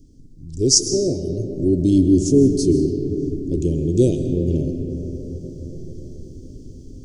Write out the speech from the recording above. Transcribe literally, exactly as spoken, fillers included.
This form will be referred to again and again. We're going to